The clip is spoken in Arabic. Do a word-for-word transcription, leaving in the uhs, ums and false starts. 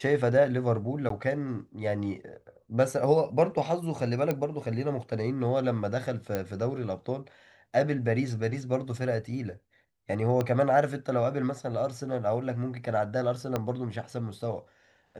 شايف اداء ليفربول لو كان يعني، بس هو برضه حظه، خلي بالك برضه، خلينا مقتنعين ان هو لما دخل في في دوري الابطال قابل باريس. باريس برضه فرقه تقيله. يعني هو كمان عارف، انت لو قابل مثلا الارسنال اقول لك ممكن كان عداها الارسنال برضه مش احسن مستوى.